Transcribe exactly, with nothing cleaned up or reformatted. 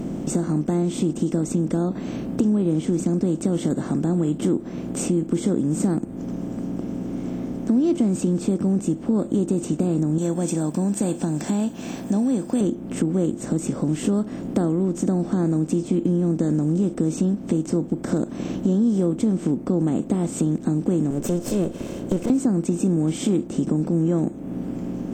一艘航班是以提高性高、定位人数相对较少的航班为主，其余不受影响。农业转型缺工急迫，业界期待农业外籍劳工再放开。农委会主委曹启宏说，导入自动化农机具运用的农业革新非做不可，研议由政府购买大型昂贵农机具，也分享机器模式提供共用。